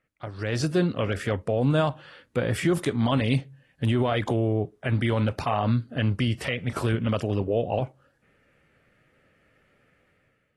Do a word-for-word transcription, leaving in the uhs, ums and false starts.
a resident or if you're born there. But if you've got money and you want to go and be on the Palm and be technically out in the middle of the water,